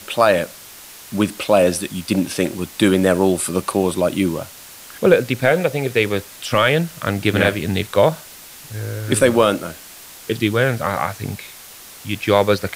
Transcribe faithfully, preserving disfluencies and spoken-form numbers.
play it with players that you didn't think were doing their all for the cause like you were? Well, it'll depend. I think if they were trying and giving yeah. everything they've got. Uh, if they weren't, though? If they weren't, I, I think your job as the